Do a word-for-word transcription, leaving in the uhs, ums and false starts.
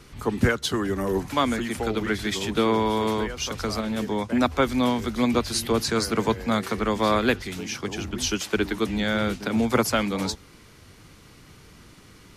Mamy kilka dobrych wieści do przekazania, bo na pewno wygląda ta sytuacja zdrowotna, kadrowa lepiej niż chociażby trzy cztery tygodnie temu. Wracałem do nas